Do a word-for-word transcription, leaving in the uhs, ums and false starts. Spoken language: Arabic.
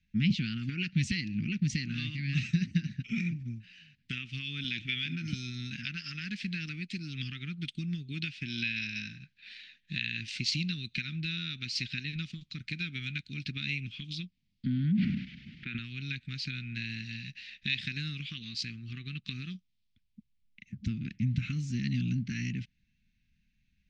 ماشي انا بقول لك مثال بقول لك مثال انا كمان. طب هقول لك بما ان ال... انا انا عارف ان اغلبيه المهرجانات بتكون موجوده في في سينا والكلام ده، بس خلينا افكر كده بما انك قلت بقى ايه محافظه، فانا اقول لك مثلا خلينا نروح على العاصمه مهرجان القاهره. طب انت حظ يعني ولا انت عارف؟